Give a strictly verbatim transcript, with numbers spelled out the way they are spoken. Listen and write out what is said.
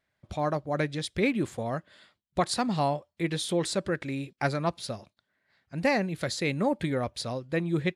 part of what I just paid you for, but somehow it is sold separately as an upsell. And then if I say no to your upsell, then you hit